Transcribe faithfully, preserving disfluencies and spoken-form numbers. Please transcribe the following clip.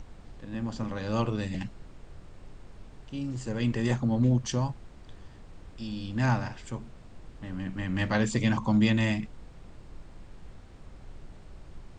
Tenemos alrededor de quince, veinte días como mucho. Y nada, yo me, me- me- me parece que nos conviene